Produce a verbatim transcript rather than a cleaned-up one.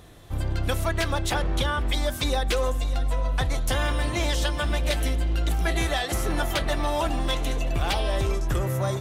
No for them a chat can't pay for your dough. A determination when me get it. If me did I listen, no for them I wouldn't make it. Alright, tough, why